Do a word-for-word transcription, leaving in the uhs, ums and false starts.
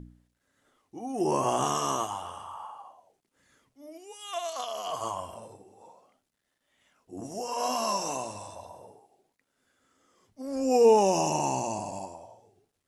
Wow! Wow! Wow! Whoa!